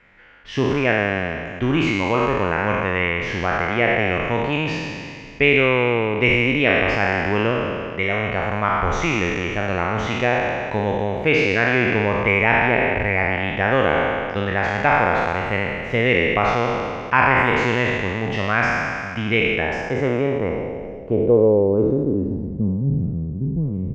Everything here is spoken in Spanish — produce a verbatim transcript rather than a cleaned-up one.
Sufría durísimo golpe con la muerte de su batería Taylor Hawkins, pero decidiría pasar el duelo de la única forma posible, utilizando la música como confesionario y como terapia rehabilitadora, donde las metáforas parecen ceder el paso a reflexiones pues, mucho más directas. Es evidente que todo eso